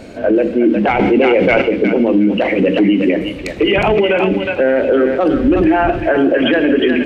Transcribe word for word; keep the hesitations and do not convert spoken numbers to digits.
التي دعت اليها بعثة الامم المتحدة في ليبيا. هي اولا قصد منها الجانب الانساني.